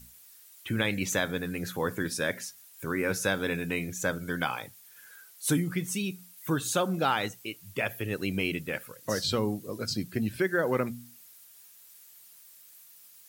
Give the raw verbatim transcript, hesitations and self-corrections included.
two ninety-seven in innings four through six, three oh seven in innings seven through nine. So you could see for some guys, it definitely made a difference. All right, so uh, let's see. Can you figure out what I'm